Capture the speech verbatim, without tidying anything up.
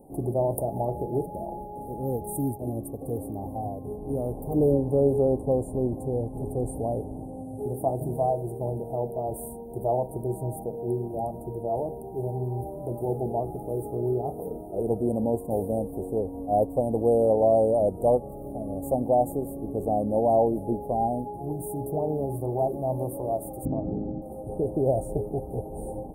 to develop that market with Bell. It really exceeds any expectation I had. We are coming very, very closely to, to first flight. The five two five is going to help us develop the business that we want to develop in the global marketplace where we operate. It'll be an emotional event for sure. I plan to wear a lot of uh, dark uh, sunglasses because I know I will be crying. We see twenty as the right number for us to start with. Yes.